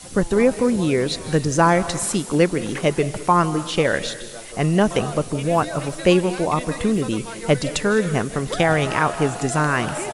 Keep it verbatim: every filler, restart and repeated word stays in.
For three or four years, the desire to seek liberty had been fondly cherished, and nothing but the want of a favorable opportunity had deterred him from carrying out his designs.